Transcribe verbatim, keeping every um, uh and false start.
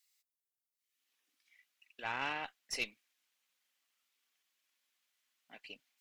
La A, sí, aquí.